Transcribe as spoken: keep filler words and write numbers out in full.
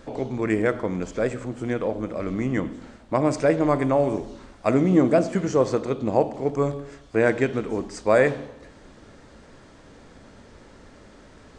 Gruppen, wo die herkommen. Das gleiche funktioniert auch mit Aluminium. Machen wir es gleich nochmal genauso. Aluminium, ganz typisch aus der dritten Hauptgruppe, reagiert mit O zwei.